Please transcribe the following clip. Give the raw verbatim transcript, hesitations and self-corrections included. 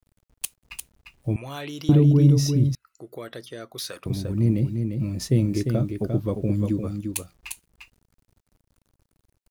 Omwaliiriro gw'ensi gukwata kyakusatu mu bunene mu nsengeka okuva ku njuba.